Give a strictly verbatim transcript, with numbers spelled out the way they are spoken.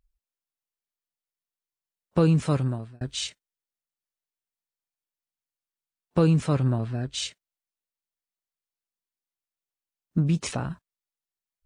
Poinformować. Poinformować. Bitwa.